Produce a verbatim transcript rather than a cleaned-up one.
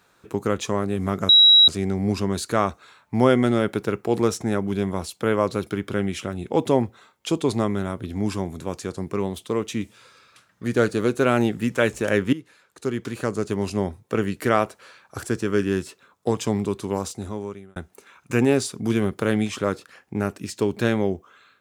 pokračovanie magazínu Mužom bodka es ká. Moje meno je Peter Podlesný a budem vás prevádzať pri premýšľaní o tom, čo to znamená byť mužom v dvadsiatom prvom storočí. Vítajte veteráni, vítajte aj vy, ktorí prichádzate možno prvýkrát a chcete vedieť, o čom to tu vlastne hovoríme. Dnes budeme premýšľať nad istou témou.